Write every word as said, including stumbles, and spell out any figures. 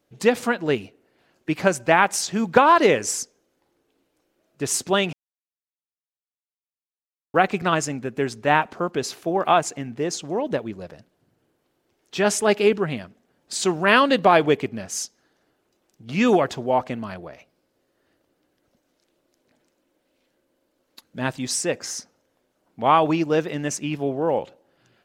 differently because that's who God is. Displaying, recognizing that there's that purpose for us in this world that we live in. Just like Abraham, surrounded by wickedness, you are to walk in my way. Matthew six, while we live in this evil world,